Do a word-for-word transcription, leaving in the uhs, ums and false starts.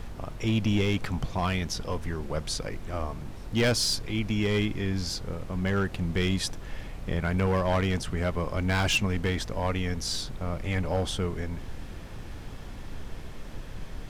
uh, A D A compliance of your website. Um, yes, A D A is uh, American-based, and I know our audience, we have a, a nationally based audience uh, and also in